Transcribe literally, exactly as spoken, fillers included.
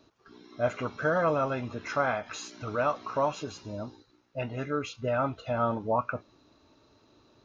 After paralleling the tracks, the route crosses them and enters downtown Waukesha.